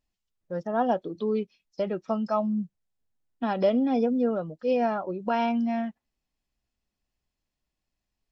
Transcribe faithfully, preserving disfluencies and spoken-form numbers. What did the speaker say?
Rồi sau đó là tụi tôi sẽ được phân công à, đến à, giống như là một cái à, ủy ban à,